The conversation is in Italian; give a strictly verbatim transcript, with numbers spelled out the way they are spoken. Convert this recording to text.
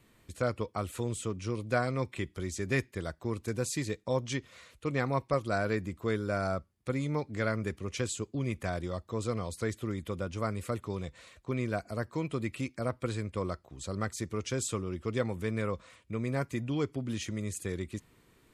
Il magistrato Alfonso Giordano, che presiedette la Corte d'Assise. Oggi torniamo a parlare di quel primo grande processo unitario a Cosa Nostra istruito da Giovanni Falcone, con il racconto di chi rappresentò l'accusa. Al maxi processo, lo ricordiamo, vennero nominati due pubblici ministeri.